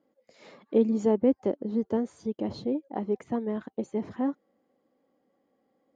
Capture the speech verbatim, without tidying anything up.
Élisabeth vit ainsi cachée avec sa mère et ses frères.